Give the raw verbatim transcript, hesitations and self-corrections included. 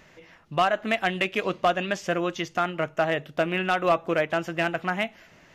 भारत में अंडे के उत्पादन में सर्वोच्च स्थान रखता है? तो तमिलनाडु आपको राइट आंसर ध्यान रखना है।